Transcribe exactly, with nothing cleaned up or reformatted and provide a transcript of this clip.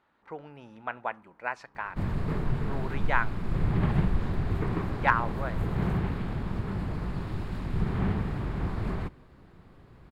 พรุ่งนี้มันวันหยุดราชการรู้หรือยังยาวด้วย